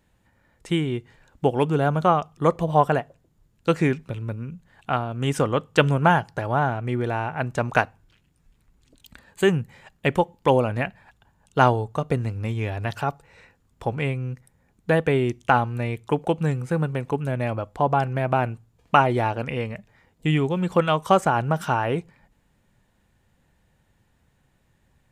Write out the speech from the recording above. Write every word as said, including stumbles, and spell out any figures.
ที่บวกลบดูแล้วมันก็ลดพอๆกันแหละก็คือเหมือนเหมือนมีส่วนลดจำนวนมากแต่ว่ามีเวลาอันจำกัดซึ่งไอ้พวกโปรเหล่านี้เราก็เป็นหนึ่งในเหยื่อนะครับผมเองได้ไปตามในกลุ่มกลุ่มหนึ่งซึ่งมันเป็นกลุ่มแนวๆแบบพ่อบ้านแม่บ้านป้ายยากันเองอ่ะอยู่ๆก็มีคนเอาข้าวสารมาขาย